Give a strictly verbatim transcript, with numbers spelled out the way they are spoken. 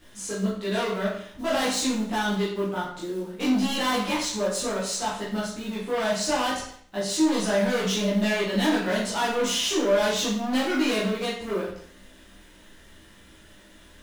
and looked it over, but I soon found it would not do. Indeed, I guessed what sort of stuff it must be before I saw it. As soon as I heard she had married an emigrant, I was sure I should never be able to get through it.